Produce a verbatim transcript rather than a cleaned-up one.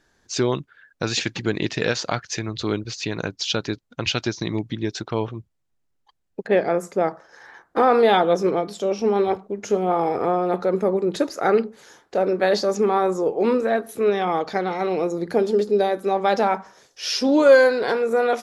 Also ich würde lieber in E T Fs, Aktien und so investieren, als statt jetzt, anstatt jetzt eine Immobilie zu kaufen. Okay, alles klar. Ähm, ja, das hört sich doch schon mal nach guter, äh, nach ein paar guten Tipps an. Dann werde ich das mal so umsetzen. Ja, keine Ahnung. Also wie könnte ich mich denn da jetzt noch weiter schulen im Sinne